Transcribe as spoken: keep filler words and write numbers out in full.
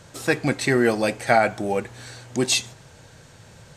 thick material like cardboard, which